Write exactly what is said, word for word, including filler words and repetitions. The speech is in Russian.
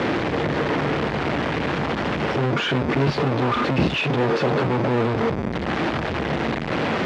Лучшие песни две тысячи двадцатого года.